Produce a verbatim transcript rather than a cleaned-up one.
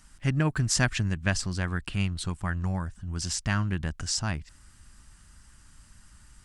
had no conception that vessels ever came so far north and was astounded at the sight.